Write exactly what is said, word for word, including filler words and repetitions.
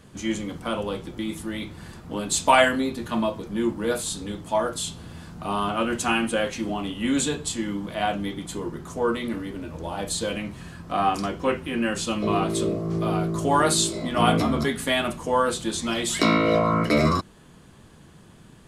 Using a pedal like the B three will inspire me to come up with new riffs and new parts. Uh, other times I actually want to use it to add maybe to a recording or even in a live setting. Um, I put in there some, uh, some uh, chorus. You know, I'm, I'm a big fan of chorus, just nice